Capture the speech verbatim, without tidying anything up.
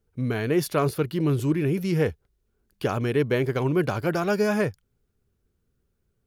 میں نے اس ٹرانسفر کی منظوری نہیں دی ہے۔ کیا میرے بینک اکاؤنٹ میں ڈاکہ ڈالا گیا ہے؟